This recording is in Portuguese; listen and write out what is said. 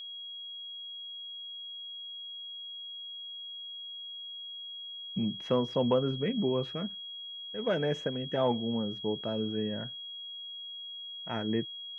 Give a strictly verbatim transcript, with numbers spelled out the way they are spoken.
Hum, São, são bandas bem boas, sabe? Evanescence também tem algumas voltadas aí a, a letra.